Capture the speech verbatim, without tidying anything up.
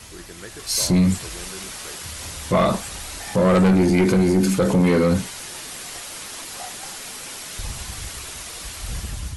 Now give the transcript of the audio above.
Sim. Pá, fora da visita, a visita fica com medo, né?